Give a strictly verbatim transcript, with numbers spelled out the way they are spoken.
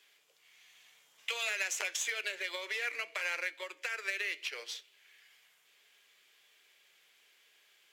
todas las acciones de gobierno para recortar derechos.